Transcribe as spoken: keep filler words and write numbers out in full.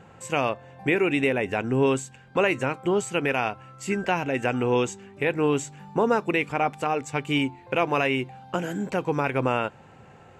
र मेरो हृदयलाई जान्नुहोस्, मलाई जाँच्नुहोस् र मेरा चिन्ताहरूलाई जान्नुहोस्। हेर्नुहोस् ममा कुनै खराब चाल छ कि र मलाई अनन्तको मार्गमा